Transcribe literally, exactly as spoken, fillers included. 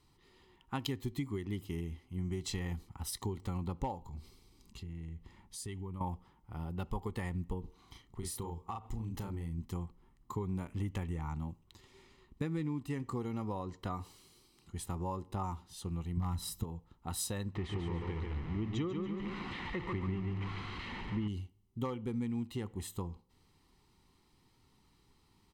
anche a tutti quelli che invece ascoltano da poco, che seguono uh, da poco tempo questo appuntamento con l'italiano. Benvenuti ancora una volta. Questa volta sono rimasto assente solo per due giorni e quindi vi do il benvenuti a questo